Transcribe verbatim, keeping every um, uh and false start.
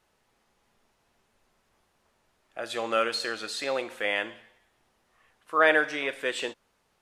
As you'll notice, there's a ceiling fan for energy efficient